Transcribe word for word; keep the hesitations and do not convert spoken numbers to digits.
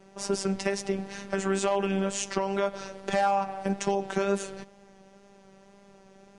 Analysis and testing has resulted in a stronger power and torque curve.